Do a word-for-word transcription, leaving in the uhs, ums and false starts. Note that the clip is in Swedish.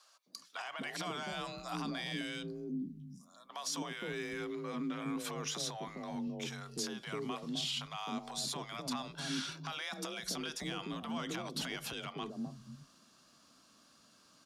Nej, men det är klart, han är ju, man såg ju under försäsong och tidigare matcherna på säsongen att han, han letade liksom lite grann, och det var ju kanske tre, fyra matcher.